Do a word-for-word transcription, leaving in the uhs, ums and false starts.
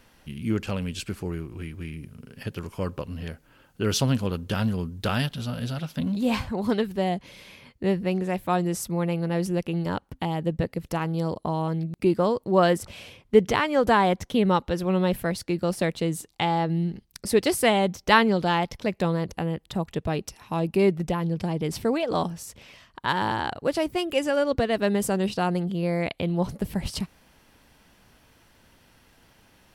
You were telling me just before we, we, we hit the record button here, there is something called a Daniel diet. Is that is that a thing? Yeah, one of the the things I found this morning when I was looking up uh, the book of Daniel on Google was the Daniel diet came up as one of my first Google searches. Um, so it just said Daniel diet, clicked on it, and it talked about how good the Daniel diet is for weight loss, uh, which I think is a little bit of a misunderstanding here in what the first chapter.